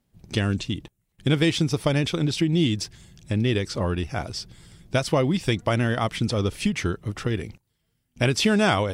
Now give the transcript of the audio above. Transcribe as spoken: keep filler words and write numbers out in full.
Guaranteed. Innovations the financial industry needs and Nadex already has. That's why we think binary options are the future of trading. And it's here now